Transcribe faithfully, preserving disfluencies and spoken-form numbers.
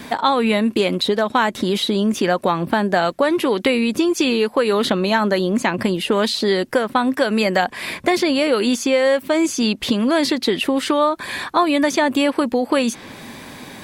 澳元贬值的话题是引起了广泛的关注，对于经济会有什么样的影响，可以说是各方各面的。但是也有一些分析评论是指出说，澳元的下跌会不会